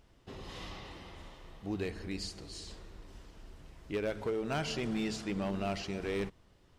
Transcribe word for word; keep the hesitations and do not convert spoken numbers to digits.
bude Hristos. Jer ako je u našim mislima, u našim rečima,